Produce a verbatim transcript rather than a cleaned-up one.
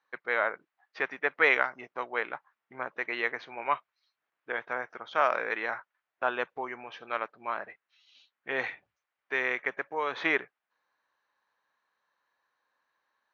de pegar. Si a ti te pega y es tu abuela, imagínate que llegue su mamá. Debe estar destrozada, deberías darle apoyo emocional a tu madre. Este, ¿qué te puedo decir?